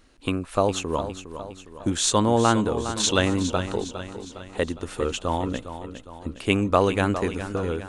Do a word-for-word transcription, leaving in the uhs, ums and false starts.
King Falseron, whose son Orlando had slain in battle, headed the first army, and King Balagante the third